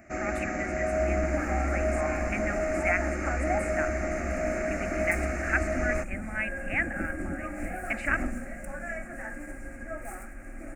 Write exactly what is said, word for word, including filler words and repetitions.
across your business in one place and know exactly what's in stock. You can connect with customers inline and online and shop